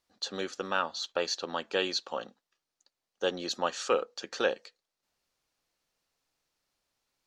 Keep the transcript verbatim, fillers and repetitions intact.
to move the mouse based on my gaze point, then use my foot to click.